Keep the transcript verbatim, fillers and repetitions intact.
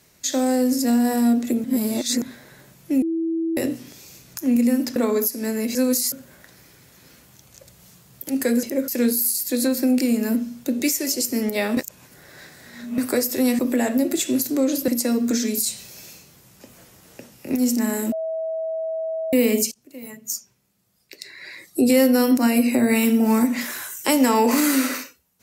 Що за пригнаєш? Ангелина проводится у меня на эфире. Как сразу Ангелина. Подписывайтесь на меня. В какой стране популярной, почему с тобой уже захотела бы жить? Не знаю. Привет. Привет. You don't like her anymore. I know.